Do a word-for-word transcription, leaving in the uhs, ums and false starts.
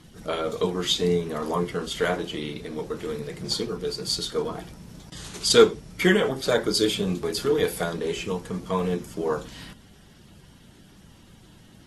of overseeing our long-term strategy and what we're doing in the consumer business Cisco-wide. So Pure Networks acquisition, it's really a foundational component for